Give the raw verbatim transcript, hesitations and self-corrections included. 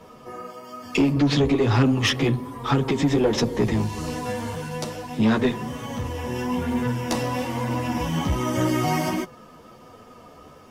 एक दूसरे के लिए हर मुश्किल, हर किसी से लड़ सकते थे हम, याद है?